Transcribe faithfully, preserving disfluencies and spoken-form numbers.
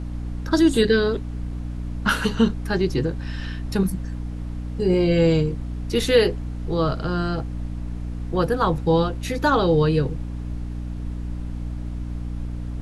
他就觉得，他就觉得这么对，就是我呃，我的老婆知道了我有